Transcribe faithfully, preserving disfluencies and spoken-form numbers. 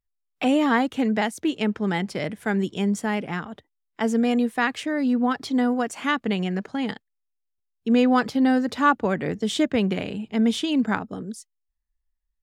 A I can best be implemented from the inside out. As a manufacturer, you want to know what's happening in the plant. You may want to know the top order, the shipping day, and machine problems.